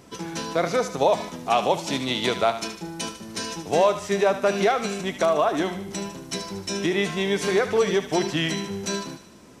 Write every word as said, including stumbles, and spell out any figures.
Торжество, а вовсе не еда. Вот сидят Татьяна с Николаем, перед ними светлые пути.